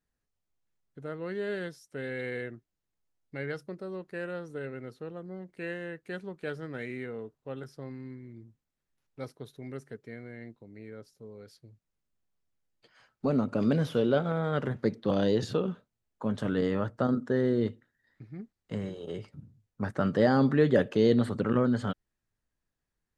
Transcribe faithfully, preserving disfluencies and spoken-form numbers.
¿Qué tal? Oye, este, me habías contado que eras de Venezuela, ¿no? ¿Qué, qué es lo que hacen ahí o cuáles son las costumbres que tienen, comidas, todo eso? Bueno, acá en Venezuela, respecto a eso, cónchale, es bastante, Ujú. eh, bastante amplio, ya que nosotros los venezolanos